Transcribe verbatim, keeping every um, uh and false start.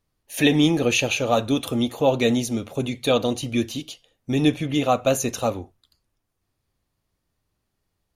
Fleming recherchera d'autres micro-organismes producteurs d'antibiotiques mais ne publiera pas ses travaux.